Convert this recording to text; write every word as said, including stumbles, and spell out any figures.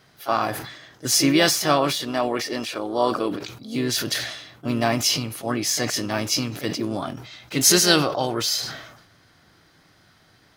five. The C B S Television Network's intro logo used between nineteen forty-six and nineteen fifty-one consisted of over